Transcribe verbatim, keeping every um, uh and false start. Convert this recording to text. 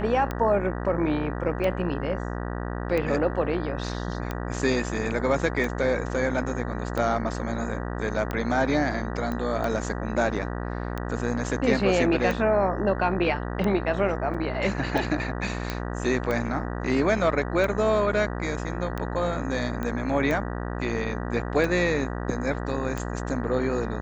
haría por, por mi propia timidez, pero no por ellos. Sí, sí, lo que pasa es que estoy, estoy hablando de cuando estaba más o menos de, de la primaria entrando a la secundaria. Entonces en ese sí, tiempo sí, siempre... en mi caso no cambia, en mi caso no cambia, ¿eh? Sí, pues, ¿no? Y bueno, recuerdo ahora que haciendo un poco de, de memoria, que después de tener todo este, este embrollo de los